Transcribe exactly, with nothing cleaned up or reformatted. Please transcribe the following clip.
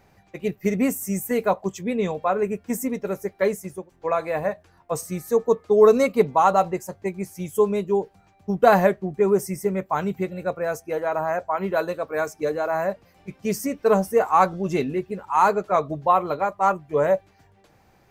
लेकिन फिर भी शीशे का कुछ भी नहीं हो पा रहा, लेकिन किसी भी तरह से कई शीशों को तोड़ा गया है। और शीशों को तोड़ने के बाद आप देख सकते हैं कि शीशों में जो टूटा है, टूटे हुए शीशे में पानी फेंकने का प्रयास किया जा रहा है, पानी डालने का प्रयास किया जा रहा है कि किसी तरह से आग बुझे, लेकिन आग का गुब्बार लगातार जो है